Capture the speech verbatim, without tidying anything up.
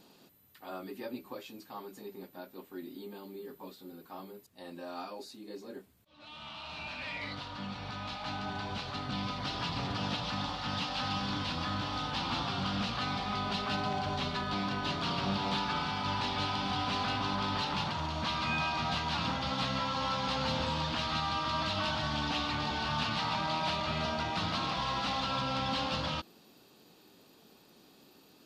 Um, if you have any questions, comments, anything like that, feel free to email me or post them in the comments. And uh, I will see you guys later.